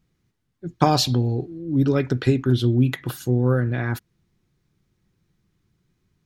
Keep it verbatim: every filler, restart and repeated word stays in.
If possible, we'd like the papers a week before and after.